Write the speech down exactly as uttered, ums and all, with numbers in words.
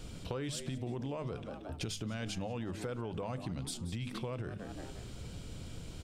place, people would love it. Just imagine all your federal documents decluttered.